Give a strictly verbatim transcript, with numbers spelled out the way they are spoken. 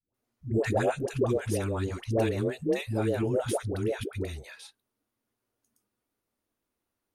De carácter comercial mayoritariamente, hay algunas factorías pequeñas.